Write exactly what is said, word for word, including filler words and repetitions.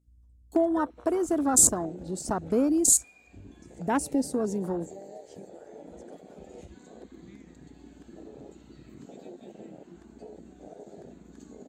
com a preservação dos saberes das pessoas envolvidas.